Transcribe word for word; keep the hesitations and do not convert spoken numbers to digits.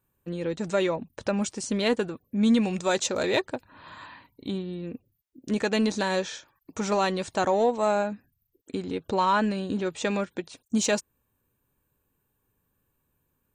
планировать вдвоем, потому что семья — это минимум два человека, и никогда не знаешь пожелания второго, или планы, или вообще, может быть, несчастный.